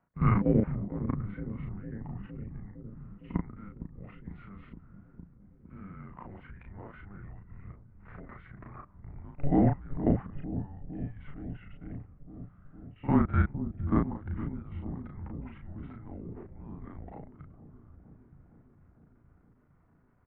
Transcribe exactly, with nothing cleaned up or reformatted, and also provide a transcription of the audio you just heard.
øh, overfor øh, som Hagegårdsforeningen, som øh, vores indsats øh, kommer til at give maksimal udbytte for patienterne. Prøver en overføringsprøve i svingesystemet, så er den i Danmark defineret som at den positive, hvis den er over hundrede nanogram.